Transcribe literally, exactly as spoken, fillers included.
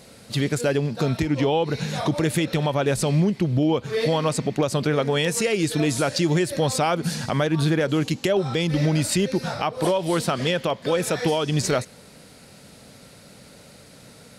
A gente vê que a cidade é um canteiro de obra, que o prefeito tem uma avaliação muito boa com a nossa população três-lagoense, e é isso, o legislativo responsável, a maioria dos vereadores que quer o bem do município, aprova o orçamento, apoia essa atual administração.